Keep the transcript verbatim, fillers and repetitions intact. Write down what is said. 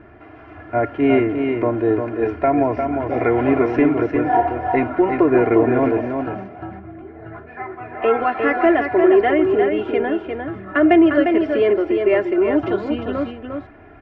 aquí, aquí donde, donde estamos, estamos reunidos siempre, siempre pues, en punto de reuniones. En Oaxaca las comunidades indígenas han venido ejerciendo desde hace muchos siglos